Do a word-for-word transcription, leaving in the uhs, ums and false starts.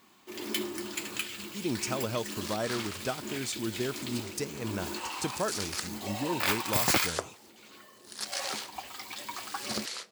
Beating telehealth provider with doctors who are there for you day and night to partner with you in your weight loss journey.